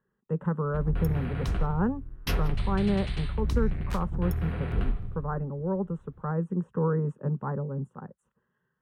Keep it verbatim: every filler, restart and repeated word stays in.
They cover everything under the sun, from climate and culture to crosswords and cooking, providing a world of surprising stories and vital insights.